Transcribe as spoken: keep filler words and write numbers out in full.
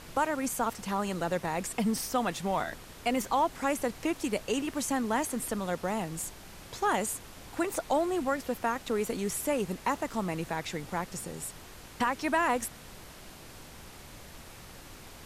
buttery soft Italian leather bags, and so much more. And is all priced at fifty to eighty percent less than similar brands. Plus, Quince only works with factories that use safe and ethical manufacturing practices. Pack your bags.